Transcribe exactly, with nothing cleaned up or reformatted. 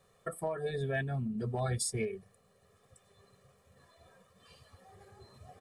"Not for his venom," the boy said.